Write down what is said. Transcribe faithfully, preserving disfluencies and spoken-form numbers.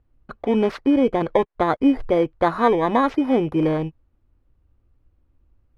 kunnes yritän ottaa yhteyttä haluamaasi henkilöön.